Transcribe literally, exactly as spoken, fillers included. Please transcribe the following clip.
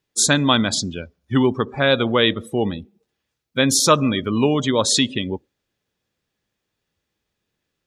Send my messenger, who will prepare the way before me. Then suddenly the Lord you are seeking will